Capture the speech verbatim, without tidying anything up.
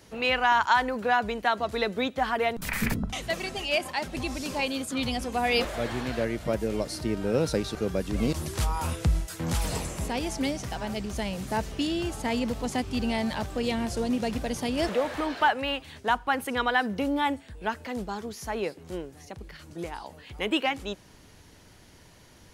Mira, Anugrah bintang popular berita harian. Tapi the thing is, I pergi beli kain ini sendiri dengan Sobat Harif. Baju ni daripada Lot Stealer. Saya suka baju ni. Saya sebenarnya tak pandai design, tapi saya berpuas hati dengan apa yang Haswani bagi pada saya. dua puluh empat Mei, lapan tiga puluh malam dengan rakan baru saya. Hmm, siapakah beliau? Nantikan di